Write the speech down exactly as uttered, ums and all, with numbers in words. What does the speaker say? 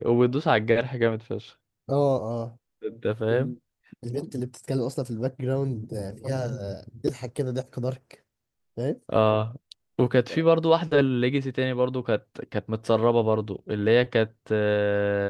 وبيدوس على الجرح جامد فشخ. اه اه. انت فاهم. البنت اللي بتتكلم اصلا في الباك جراوند آه، فيها تضحك كده ضحك دارك، فاهم. اه. وكانت في برضو واحدة الليجاسي تاني برضو، كانت كانت متسربة برضو، اللي هي كانت